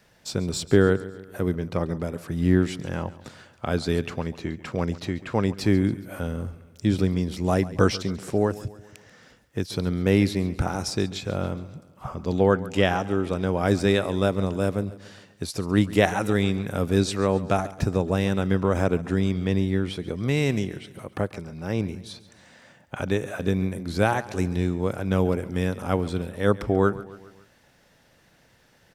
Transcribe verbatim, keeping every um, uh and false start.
in the Spirit. We've been talking about it for years now. Isaiah twenty-two, twenty-two, twenty-two uh, usually means light bursting forth. It's an amazing passage. Um, uh, the Lord gathers. I know Isaiah eleven eleven is the regathering of Israel back to the land. I remember I had a dream many years ago, many years ago, back in the nineties. I, did, I didn't exactly knew what, I know what it meant. I was at an airport